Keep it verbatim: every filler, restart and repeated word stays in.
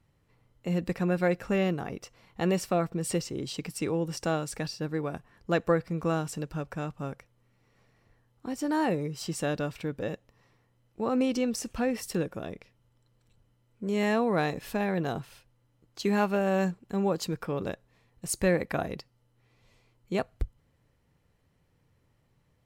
It had become a very clear night, and this far from a city she could see all the stars scattered everywhere, like broken glass in a pub car park. "I dunno," she said after a bit. "What are mediums supposed to look like?" "Yeah, all right, fair enough. Do you have a, a whatchamacallit, a spirit guide?" "Yep."